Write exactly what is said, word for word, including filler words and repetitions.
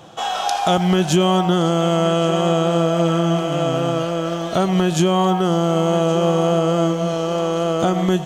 ام جانم ام جانم ام